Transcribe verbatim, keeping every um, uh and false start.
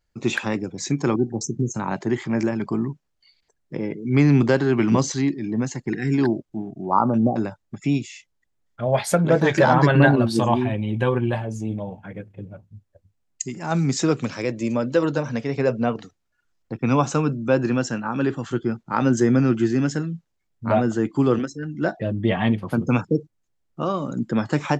قلتش حاجة، بس انت لو جيت بصيت مثلا على تاريخ النادي الاهلي كله، آه، مين المدرب المصري اللي مسك الاهلي و... و... وعمل نقلة؟ مفيش. هو حسام لا، بدري كان هتلاقي عندك عمل نقلة مانويل بصراحة، جوزيه. يعني دوري لها هزيمة وحاجات كده. يا عم سيبك من الحاجات دي، ما الدوري ده ما احنا كده كده بناخده. لكن هو حسام بدري مثلا عمل ايه في افريقيا؟ عمل زي مانويل جوزيه مثلا؟ عمل لا، زي كولر مثلا؟ لا. كان بيعاني في فانت أفريقيا. محتاج اه انت محتاج حد